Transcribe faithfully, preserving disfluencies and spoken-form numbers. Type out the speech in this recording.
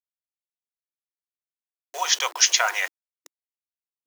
Ось таку ścianie.